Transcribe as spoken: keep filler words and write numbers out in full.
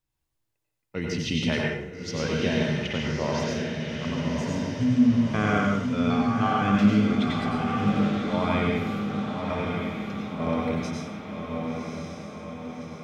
O T G cable. So again, extremely fast. Have uh, menu which is live.